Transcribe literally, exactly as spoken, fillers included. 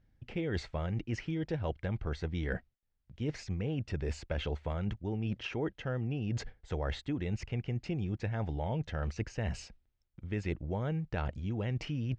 CARES Fund is here to help them persevere. Gifts made to this special fund will meet short-term needs so our students can continue to have long-term success. Visit one dot U N T